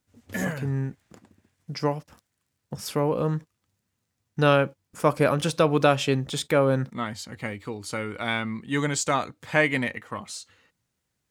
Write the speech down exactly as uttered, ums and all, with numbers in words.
fucking drop or throw at them. No, fuck it. I'm just double dashing. Just going. Nice. Okay, cool. So um, you're going to start pegging it across.